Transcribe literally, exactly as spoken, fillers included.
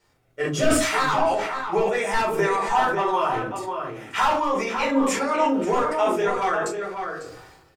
And just how will they have their heart aligned? How will the internal work of their heart